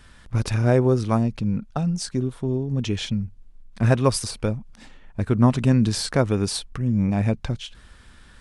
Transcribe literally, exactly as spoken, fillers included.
But I was like an unskilful magician. I had lost the spell. I could not again discover the spring I had touched.